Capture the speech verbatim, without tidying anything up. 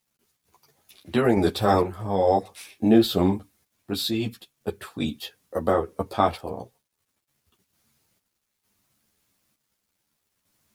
During the town hall, Newsom received a tweet about a pothole.